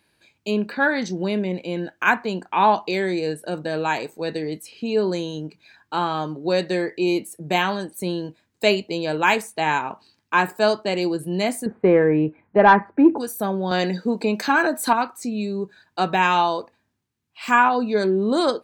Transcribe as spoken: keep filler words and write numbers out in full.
encourage women in, I think, all areas of their life, whether it's healing, um, whether it's balancing faith in your lifestyle. I felt that it was necessary that I speak with someone who can kind of talk to you about how your look